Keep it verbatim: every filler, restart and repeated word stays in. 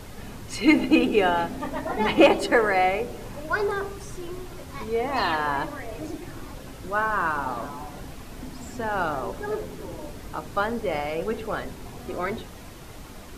to the uh, manta ray. Why not sing at yeah. Wow. So, a fun day. Which one? The orange?